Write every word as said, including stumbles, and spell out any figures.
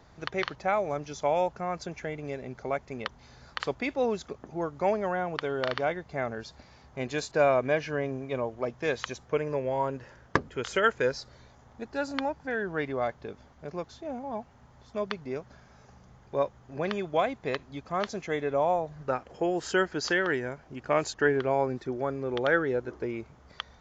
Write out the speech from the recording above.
the paper towel, I'm just all concentrating it and collecting it. So people who's, who are going around with their uh, Geiger counters and just uh, measuring, you know, like this, just putting the wand to a surface, it doesn't look very radioactive. It looks, yeah, well, it's no big deal. Well, when you wipe it, you concentrate it all, the whole surface area, you concentrate it all into one little area that they